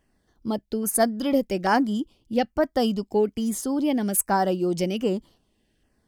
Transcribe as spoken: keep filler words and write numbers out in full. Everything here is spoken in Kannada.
ಮತ್ತು ಸದೃಢತೆಗಾಗಿ ಎಪ್ಪತ್ತೈದು ಕೋಟಿ ಸೂರ್ಯನಮಸ್ಕಾರ ಯೋಜನೆಗೆ